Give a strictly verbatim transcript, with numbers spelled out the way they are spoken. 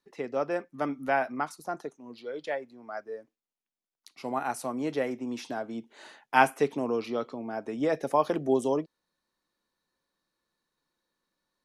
تعداد و, و مخصوصا تکنولوژی‌های جدیدی اومده، شما اسامی جدیدی میشنوید از تکنولوژی‌ها که اومده. یه اتفاق خیلی بزرگ